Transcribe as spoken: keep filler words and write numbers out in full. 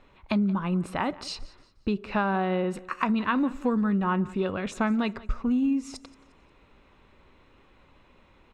and mindset, because I mean, I'm a former non-feeler, so I'm like, please